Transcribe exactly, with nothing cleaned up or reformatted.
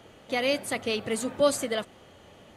chiarezza che i presupposti della